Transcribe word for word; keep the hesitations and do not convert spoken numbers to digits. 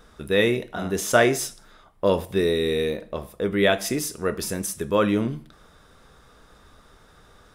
the day, and the size of the of every axis represents the volume.